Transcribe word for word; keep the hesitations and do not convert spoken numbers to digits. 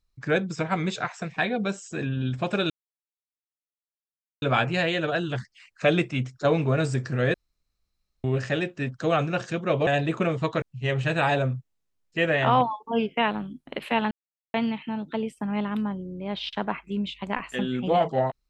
ذكريات بصراحه مش احسن حاجه، بس الفتره اللي بعديها هي اللي بقى اللي خلت تتكون جوانا الذكريات، وخلت تتكون عندنا خبره برضه يعني ليه كنا بنفكر هي مش نهايه العالم كده اه يعني. والله فعلا فعلا، ان احنا نخلي الثانويه العامه اللي هي الشبح دي مش حاجه احسن حاجه. البعبع